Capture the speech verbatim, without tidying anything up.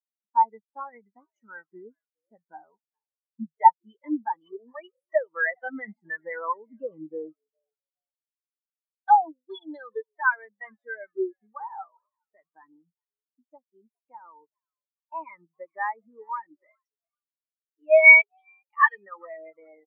"By the Star Adventurer booth," said Bo. Ducky and Bunny raced over at the mention of their old game booth. "Oh, we know the Star Adventurer booth well," said Bunny. Ducky scowled. "And the guy who runs it." "Yeah, you gotta know where it is,"